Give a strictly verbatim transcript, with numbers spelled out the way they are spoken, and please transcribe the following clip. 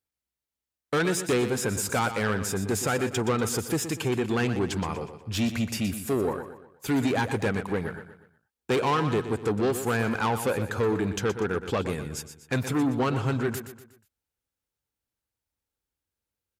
Ernest Davis and Scott Aronson decided to run a sophisticated language model, G P T four, through the academic wringer. They armed it with the Wolfram Alpha Encode Interpreter plugins, and through one hundred